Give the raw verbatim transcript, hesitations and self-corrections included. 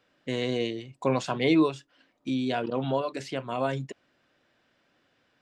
eh, con los amigos y había un modo que se llamaba